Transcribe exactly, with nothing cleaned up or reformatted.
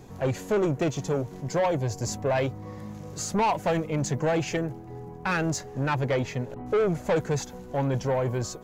a fully digital driver's display, smartphone integration and navigation, all focused on the driver's